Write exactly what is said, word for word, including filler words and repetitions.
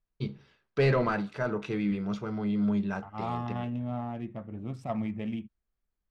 Pero marica, lo que vivimos fue muy, muy latente. Ay, marica, pero eso está muy delicado.